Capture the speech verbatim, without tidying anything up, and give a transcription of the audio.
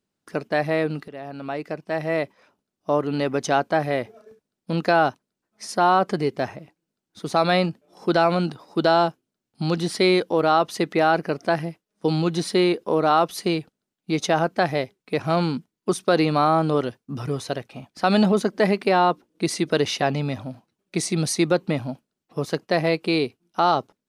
کرتا ہے، ان کی رہنمائی کرتا ہے اور انہیں بچاتا ہے، ان کا ساتھ دیتا ہے۔ سو سامعین، خداوند خدا مجھ سے اور آپ سے پیار کرتا ہے۔ وہ مجھ سے اور آپ سے یہ چاہتا ہے کہ ہم اس پر ایمان اور بھروسہ رکھیں۔ سامعین، ہو سکتا ہے کہ آپ کسی پریشانی میں ہوں، کسی مصیبت میں ہوں، ہو سکتا ہے کہ آپ